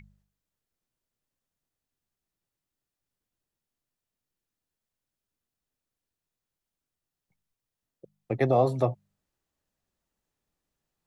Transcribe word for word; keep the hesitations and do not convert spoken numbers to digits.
فكده قصدك